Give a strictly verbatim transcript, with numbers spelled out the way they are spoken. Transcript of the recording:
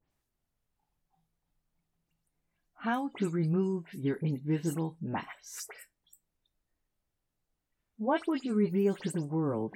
How to remove your invisible mask. What would you reveal to the world